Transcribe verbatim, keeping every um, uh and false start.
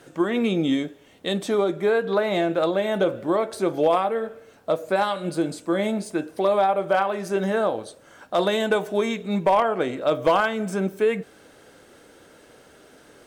bringing you into a good land, a land of brooks of water, of fountains and springs that flow out of valleys and hills, a land of wheat and barley, of vines and figs,